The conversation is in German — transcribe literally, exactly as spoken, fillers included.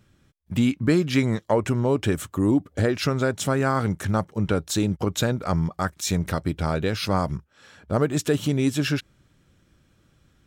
Die Beijing Automotive Group hält schon seit zwei Jahren knapp unter zehn Prozent am Aktienkapital der Schwaben. Damit ist der chinesische